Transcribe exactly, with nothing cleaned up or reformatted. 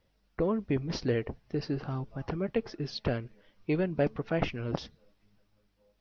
Don't be misled, this is how mathematics is done, even by professionals.